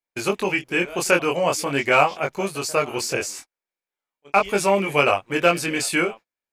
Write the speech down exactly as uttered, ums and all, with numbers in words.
Les autorités procéderont à son égard à cause de sa grossesse. À présent, nous voilà, mesdames et messieurs,